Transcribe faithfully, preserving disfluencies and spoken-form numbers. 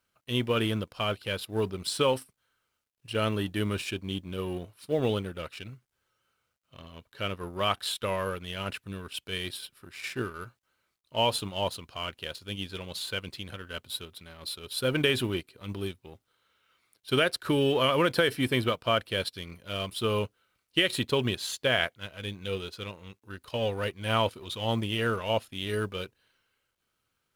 anybody in the podcast world themselves, John Lee Dumas should need no formal introduction. Uh, kind of a rock star in the entrepreneur space for sure. Awesome, awesome podcast. I think he's at almost seventeen hundred episodes now. So seven days a week. Unbelievable. So that's cool. Uh, I want to tell you a few things about podcasting. Um, so he actually told me a stat. I, I didn't know this. I don't recall right now if it was on the air or off the air, but